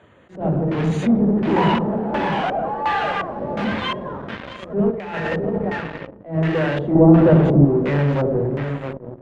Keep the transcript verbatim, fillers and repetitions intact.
Still got it. And uh, she walked up to me and was